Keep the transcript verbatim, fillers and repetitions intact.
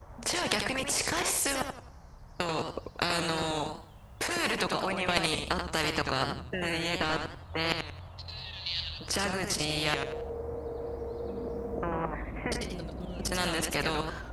じゃあ逆に地下室はあのプールとかお庭にあったりとかする家があって、ジャグジーや主人の友達なんですけど、